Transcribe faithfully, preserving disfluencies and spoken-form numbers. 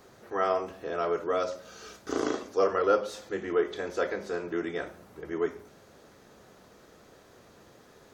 around, and I would rest, flutter my lips, maybe wait ten seconds and do it again. Maybe wait